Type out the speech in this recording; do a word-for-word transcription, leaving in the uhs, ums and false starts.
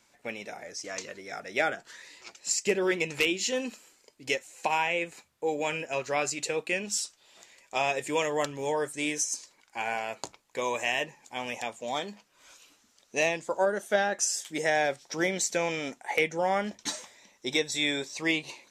when he dies. Yada, yada, yada, yada. Skittering Invasion. You get five oh one Eldrazi tokens. Uh, if you want to run more of these, uh, go ahead. I only have one. Then for artifacts, we have Dreamstone Hadron. It gives you three